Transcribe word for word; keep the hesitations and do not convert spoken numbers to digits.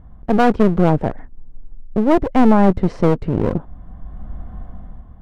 About your brother. What am I to say to you?